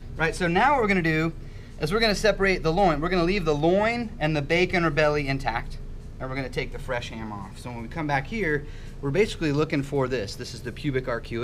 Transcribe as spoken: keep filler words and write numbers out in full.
Right, so now what we're gonna do is we're gonna separate the loin. We're gonna leave the loin and the bacon or belly intact, and we're gonna take the fresh ham off. So when we come back here, we're basically looking for this. This is the pubic arcuate.